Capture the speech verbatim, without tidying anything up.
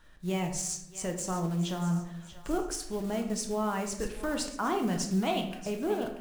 "Yes," said Solomon John, "books will make us wise, but first I must make a book."